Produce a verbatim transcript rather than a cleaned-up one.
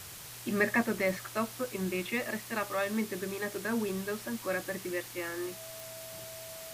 Il mercato desktop, invece, resterà probabilmente dominato da Windows ancora per diversi anni.